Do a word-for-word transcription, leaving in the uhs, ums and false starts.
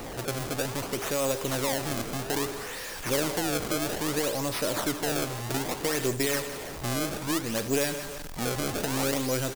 to jsem se tady zkoušel, ale to nezáleží na komporu. Vzhledem k tomu, že myslím, že ono se asi po blízké době nic dít nebude, možná se měli možná